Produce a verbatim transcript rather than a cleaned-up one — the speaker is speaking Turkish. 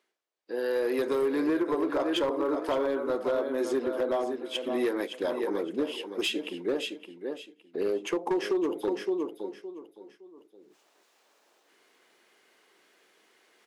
Ee, ya da öğleleri balık, akşamları tavernada mezeli falan içkili yemekler olabilir bu şekilde. Ee, çok hoş olur tabii.